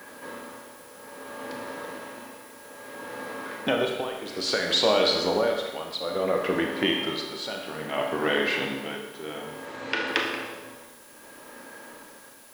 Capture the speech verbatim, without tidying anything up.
Now this blank is the same size as the last one, so I don't have to repeat this, the centering operation, but uh,